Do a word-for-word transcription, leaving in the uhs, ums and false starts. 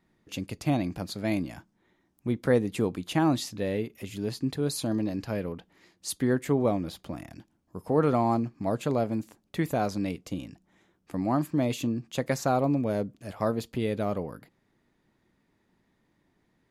in Katanning, Pennsylvania. We pray that you will be challenged today as you listen to a sermon entitled Spiritual Wellness Plan, recorded on March eleventh, two thousand eighteen. For more information, check us out on the web at harvest p a dot org.